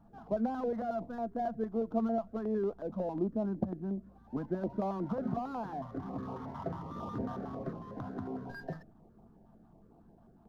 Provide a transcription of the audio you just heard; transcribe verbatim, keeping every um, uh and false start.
But now we got a fantastic group coming up for you called Lieutenant Pigeon with their song, Goodbye.